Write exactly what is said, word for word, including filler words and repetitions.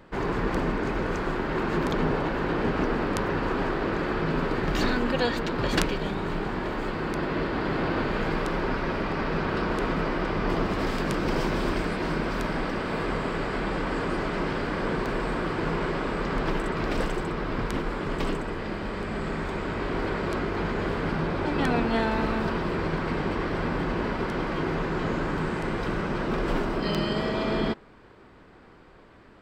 サングラスとかしてるの。